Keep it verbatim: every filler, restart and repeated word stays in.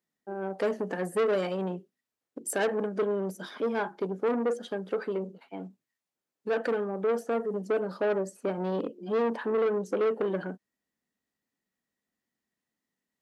آه، كانت متعذبة يا عيني، ساعات بنفضل نصحّيها على التليفون بس عشان تروح الامتحان، لأ كان الموضوع صعب بالنسبة لها خالص، يعني هي متحمّلة المسؤولية كلّها.